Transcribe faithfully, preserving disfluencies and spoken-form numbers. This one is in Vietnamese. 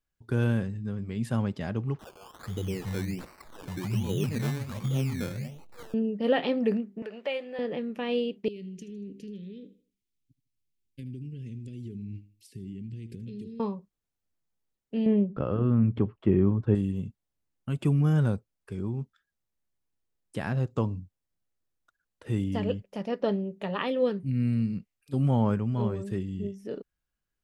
OK, rồi miễn sao mày trả đúng lúc thì Dạ được, ừ, ừ, mình hiểu rồi đó, hổng đang đợi. Ừm, thế là em đứng đứng tên ra em vay tiền cho cho nó. Em đứng ra em vay giùm thì em vay cỡ chục Ồ. Ừ. cỡ chục triệu thì nói chung á là kiểu trả theo tuần Trả thì trả theo tuần cả lãi luôn. ừm, đúng rồi, đúng rồi Rồi thì dự